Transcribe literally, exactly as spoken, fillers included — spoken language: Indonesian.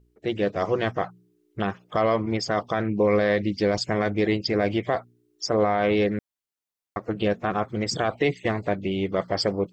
Tiga tahun ya, Pak. Nah, kalau misalkan boleh dijelaskan lebih rinci lagi, Pak, selain kegiatan administratif yang tadi Bapak sebut